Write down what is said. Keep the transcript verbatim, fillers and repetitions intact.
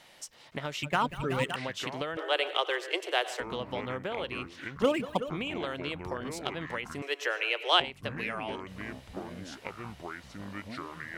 and how she got through it and what she learned letting others into that circle of vulnerability really helped me learn the importance of embracing the journey of life that we are all